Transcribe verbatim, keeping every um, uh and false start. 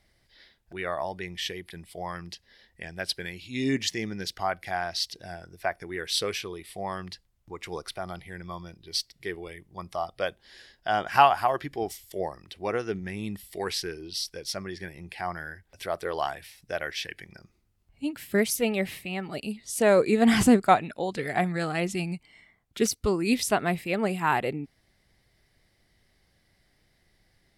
We are all being shaped and formed, and that's been a huge theme in this podcast. Uh, the fact that we are socially formed, which we'll expound on here in a moment, just gave away one thought. But uh, how how are people formed? What are the main forces that somebody's going to encounter throughout their life that are shaping them? I think first thing, your family. So even as I've gotten older, I'm realizing just beliefs that my family had, and